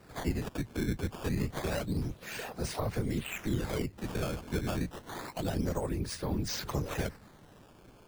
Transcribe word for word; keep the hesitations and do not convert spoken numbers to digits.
befüllt werden. Das war für mich wie heute an einem Rolling Stones Konzert